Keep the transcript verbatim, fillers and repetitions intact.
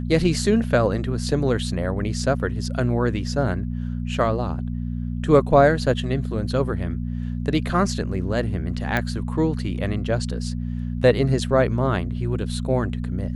Yet he soon fell into a similar snare when he suffered his unworthy son, Charlot, to acquire such an influence over him that he constantly led him into acts of cruelty and injustice that in his right mind he would have scorned to commit.